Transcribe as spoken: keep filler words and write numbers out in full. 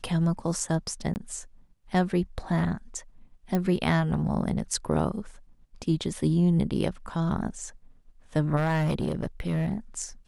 chemical substance, every plant, every animal in its growth teaches the unity of cause, the variety of appearance.